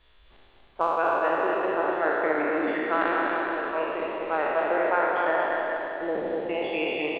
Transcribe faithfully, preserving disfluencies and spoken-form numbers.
talk about that with the customer experience, your time, twenty-six by thirty-five percent, and then substantiation